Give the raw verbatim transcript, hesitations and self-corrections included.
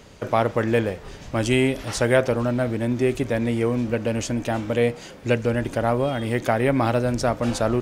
पार पडलेलं आहे। माझी सगळ्या तरुणांना विनंती आहे की त्यांनी येऊन ब्लड डोनेशन कॅम्पमध्ये ब्लड डोनेट करावं आणि हे कार्य महाराजांचं आपण चालू